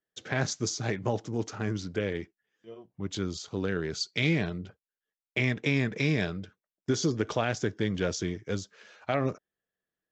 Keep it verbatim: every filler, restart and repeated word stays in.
past the site multiple times a day, yep. which is hilarious. And, and, and, and this is the classic thing, Jesse, is I don't know.